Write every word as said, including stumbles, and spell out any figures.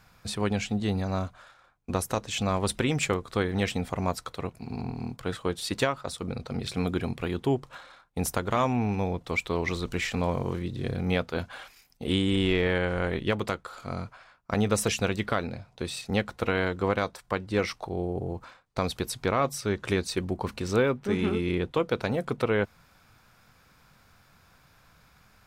На сегодняшний день она достаточно восприимчива к той внешней информации, которая происходит в сетях, особенно там, если мы говорим про YouTube, Instagram, ну, то, что уже запрещено в виде меты. И я бы так... Они достаточно радикальны. То есть некоторые говорят в поддержку там спецоперации, клеят все буковки Z угу. и топят, а некоторые...